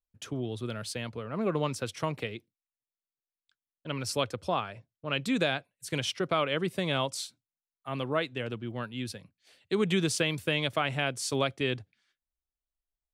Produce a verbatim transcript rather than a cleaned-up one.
tools within our sampler. And I'm going to go to one that says truncate, and I'm going to select apply. When I do that, it's going to strip out everything else on the right there that we weren't using. It would do the same thing if I had selected